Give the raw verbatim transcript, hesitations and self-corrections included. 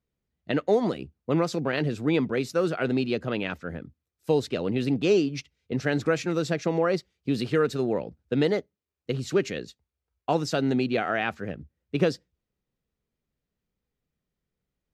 And only when Russell Brand has re-embraced those are the media coming after him. Full scale. When he was engaged in transgression of those sexual mores, he was a hero to the world. The minute that he switches, all of a sudden the media are after him. Because